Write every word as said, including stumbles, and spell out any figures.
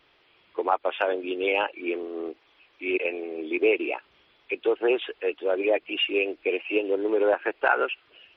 como ha pasado en Guinea y en, y en Liberia. Entonces, eh, todavía aquí siguen creciendo el número de afectados